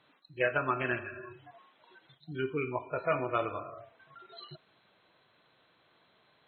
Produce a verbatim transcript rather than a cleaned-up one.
ज़्यादा मांगे ना जाए, बिल्कुल मुख्तसर मुतालबा।